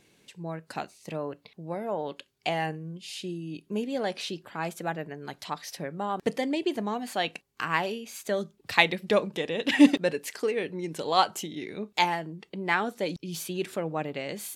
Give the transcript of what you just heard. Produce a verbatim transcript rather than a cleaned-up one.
more cutthroat world. And she maybe like she cries about it and like talks to her mom, but then maybe the mom is like, I still kind of don't get it, but it's clear it means a lot to you. And now that you see it for what it is,